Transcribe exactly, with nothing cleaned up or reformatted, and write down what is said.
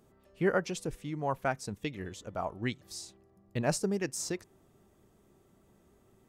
Here are just a few more facts and figures about reefs. An estimated six